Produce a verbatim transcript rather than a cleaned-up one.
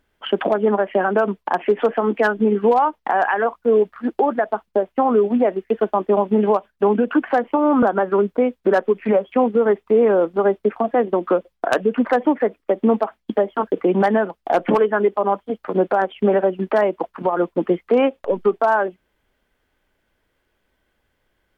Ce troisième référendum a fait soixante-quinze mille voix, euh, alors qu'au plus haut de la participation, le oui avait fait soixante et onze mille voix. Donc de toute façon, la majorité de la population veut rester, euh, veut rester française. Donc euh, de toute façon, cette, cette non-participation, c'était une manœuvre euh, pour les indépendantistes pour ne pas assumer le résultat et pour pouvoir le contester. On ne peut pas